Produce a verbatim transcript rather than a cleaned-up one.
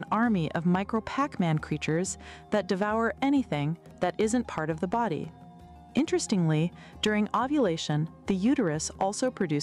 an army of micro Pac-Man creatures that devour anything that isn't part of the body. Interestingly, during ovulation, the uterus also produces